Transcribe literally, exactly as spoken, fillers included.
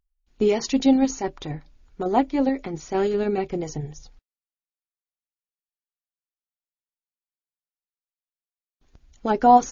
The estrogen receptor, molecular and cellular mechanisms. Like all